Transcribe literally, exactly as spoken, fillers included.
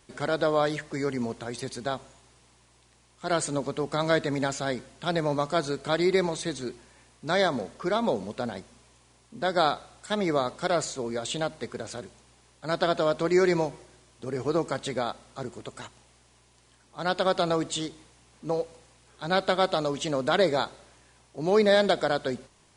体は衣服よりも大切だ。カラスのことを考えてみなさい。種もまかず、刈り入れもせず、納屋も蔵も持たない。だが神はカラスを養ってくださる。あなた方は鳥よりもどれほど価値があることか。あなた方のうちのあなた方のうちの誰が思い悩んだからといって